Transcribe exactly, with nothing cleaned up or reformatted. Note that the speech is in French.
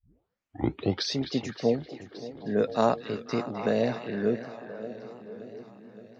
Proximité du pont, le a été ouvert le